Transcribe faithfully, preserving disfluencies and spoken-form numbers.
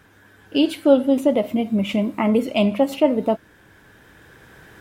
Each fulfills a definite mission and is entrusted with a